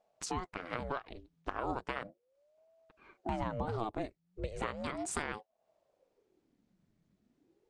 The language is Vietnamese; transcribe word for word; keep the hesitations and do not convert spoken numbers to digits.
cho cả hai loại táo và cam. Bây giờ mỗi hộp ấy bị dán nhãn sai.